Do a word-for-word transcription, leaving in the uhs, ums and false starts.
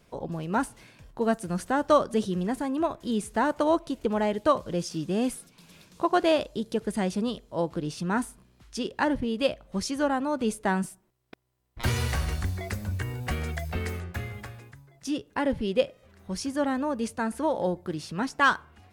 思います。ごがつのスタート、ぜひ皆さんにもいいスタートを切ってもらえると嬉しいです。ここでいっきょく最初にお送りします。ジ・アルフィーで星空のディスタンス。ジ・アルフィーで星空のディスタンスをお送りしました。